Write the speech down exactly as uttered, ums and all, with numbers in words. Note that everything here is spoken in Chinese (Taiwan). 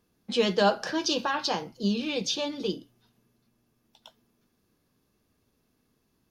觉得科技发展一日千里。